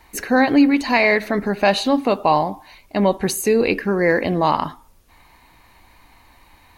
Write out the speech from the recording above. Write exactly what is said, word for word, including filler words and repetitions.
He is currently retired from professional football and will pursue a career in law.